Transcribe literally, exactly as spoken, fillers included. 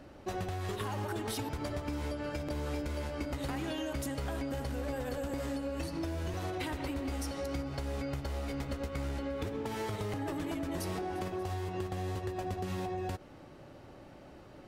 How could you? How you looked at other girls, happiness, loneliness.